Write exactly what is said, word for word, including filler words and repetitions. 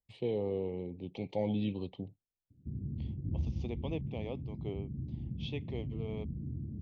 tu fais euh, de ton temps libre et tout? Alors, ça, ça dépend des périodes. Donc, euh, je sais que euh,